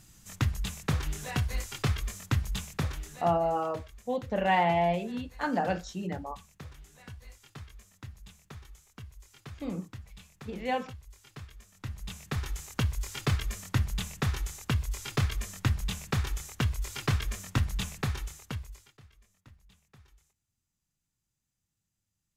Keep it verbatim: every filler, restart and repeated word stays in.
Uh, potrei andare al cinema. Mm, In realtà